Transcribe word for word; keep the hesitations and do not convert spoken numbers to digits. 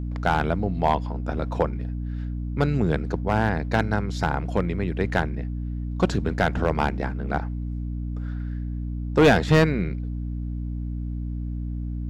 การและมุมมองของแต่ละคนเนี่ยมันเหมือนกับว่าการนำสามคนนี้มาอยู่ด้วยกันเนี่ยก็ถือเป็นการทรมานอย่างหนึ่งละตัวอย่างเช่น